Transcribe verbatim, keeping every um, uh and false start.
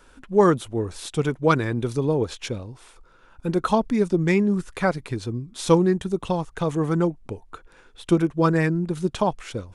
Wordsworth stood at one end of the lowest shelf, and a copy of the Maynooth Catechism, sewn into the cloth cover of a notebook, stood at one end of the top shelf.